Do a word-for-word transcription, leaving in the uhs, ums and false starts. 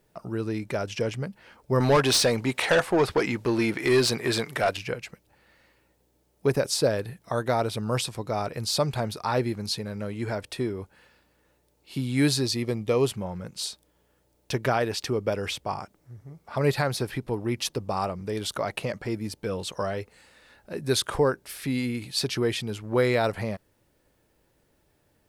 really God's judgment. We're more just saying, be careful with what you believe is and isn't God's judgment. With that said, our God is a merciful God, and sometimes I've even seen, I know you have too, he uses even those moments to guide us to a better spot. Mm-hmm. How many times have people reached the bottom? They just go, I can't pay these bills, or I, this court fee situation is way out of hand.